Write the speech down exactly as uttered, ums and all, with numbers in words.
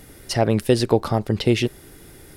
having physical confrontation.